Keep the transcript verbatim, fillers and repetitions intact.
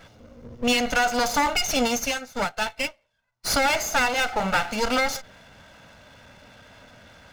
Mientras los zombies inician su ataque, Zoe sale a combatirlos